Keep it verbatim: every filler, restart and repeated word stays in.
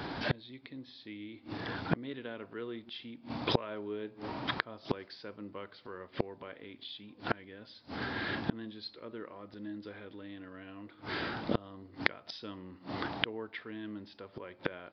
As you can see, I made it out of really cheap plywood. It cost like seven bucks for a four by eight sheet, I guess. And then just other odds and ends I had laying around. Um, got some door trim and stuff like that.